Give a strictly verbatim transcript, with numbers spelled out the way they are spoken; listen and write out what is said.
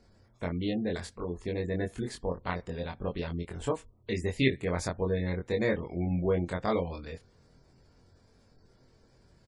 también de las producciones de Netflix por parte de la propia Microsoft. Es decir, que vas a poder tener un buen catálogo de